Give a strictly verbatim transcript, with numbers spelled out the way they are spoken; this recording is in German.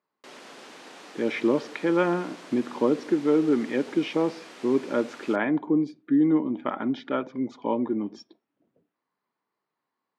Der Schlosskeller mit Kreuzgewölbe im Erdgeschoss wird als Kleinkunstbühne und Veranstaltungsraum genutzt.